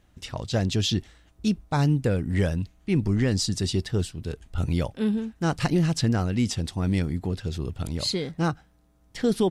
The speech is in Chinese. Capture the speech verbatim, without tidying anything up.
挑战就是一般的人并不认识这些特殊的朋友，嗯哼，那他因为他成长的历程从来没有遇过特殊的朋友，是那特殊